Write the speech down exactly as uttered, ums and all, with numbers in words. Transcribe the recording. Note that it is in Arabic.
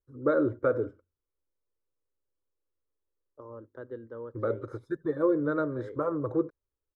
بقى البادل اه، البادل دوت بقت رايق. بتبسطني قوي ان انا مش رايق. بعمل مجهود